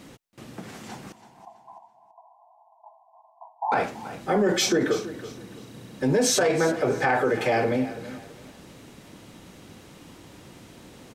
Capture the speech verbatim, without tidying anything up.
Hi, I'm Rick Streaker. In this segment of the Packard Academy,